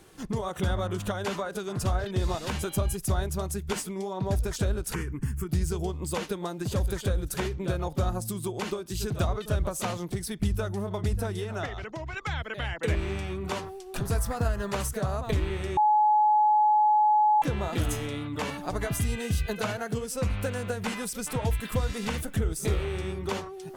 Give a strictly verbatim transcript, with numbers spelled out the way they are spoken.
Nur erklärbar durch keine weiteren Teilnehmer. Seit zweitausendzweiundzwanzig bist du nur am auf der Stelle treten. Für diese Runden sollte man dich auf der Stelle treten, denn auch da hast du so undeutliche Double-Time-Passagen. Klingst wie Peter Graham beim Italiener. Ingo, komm, setz mal deine Maske ab. Gemacht. Ingo. Aber gab's die nicht in deiner Größe? Denn in deinen Videos bist du aufgequollen wie Hefeklöße. Ingo.